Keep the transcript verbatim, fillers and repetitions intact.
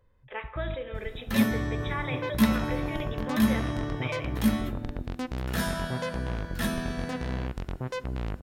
Raccolto in un recipiente speciale sotto una pressione di molte atmosfere.